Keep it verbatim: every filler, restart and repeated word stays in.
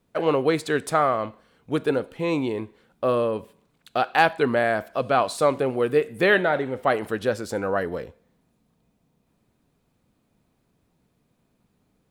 don't want to waste their time with an opinion of an aftermath about something where they, they're not even fighting for justice in the right way.